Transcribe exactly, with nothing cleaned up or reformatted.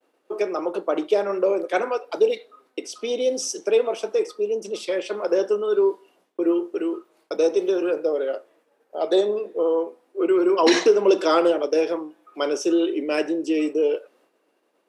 ഒക്കെ നമുക്ക് പഠിക്കാനുണ്ടോ എന്ന്. കാരണം അതൊരു എക്സ്പീരിയൻസ്, ഇത്രയും വർഷത്തെ എക്സ്പീരിയൻസിന് ശേഷം അദ്ദേഹത്തിൽ നിന്ന് ഒരു ഒരു ഒരു അദ്ദേഹത്തിന്റെ ഒരു എന്താ പറയുക, അദ്ദേഹം ഒരു ഒരു ഔട്ട് നമ്മൾ കാണുകയാണ്. അദ്ദേഹം മനസ്സിൽ ഇമാജിൻ ചെയ്ത്